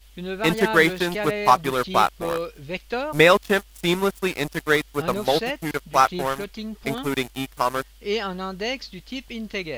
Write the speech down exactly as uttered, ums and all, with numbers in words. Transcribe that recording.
Une variable scalaire du type vector. MailChimp seamlessly integrates with a multitude of platforms, including e-commerce. Et un index du type integer.